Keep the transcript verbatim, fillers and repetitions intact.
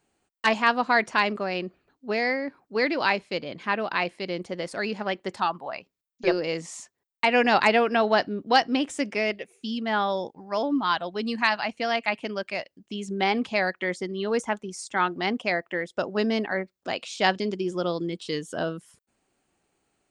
I have a hard time going, "Where where do I fit in? How do I fit into this?" Or you have, like, the tomboy Yep. who is I don't know I don't know what m what makes a good female role model when you have I feel like I can look at these men characters, and you always have these strong men characters, but women are, like, shoved into these little niches of